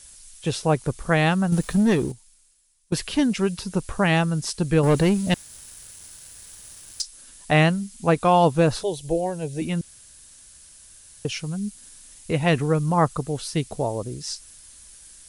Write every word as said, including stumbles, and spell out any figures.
just like the pram and the canoe, was kindred to the pram in stability, and, and like all vessels born of the fisherman, it had remarkable sea qualities.